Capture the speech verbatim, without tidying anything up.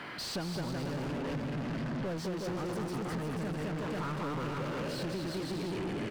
生活的人，或者是什么自己可以更更发挥的实力。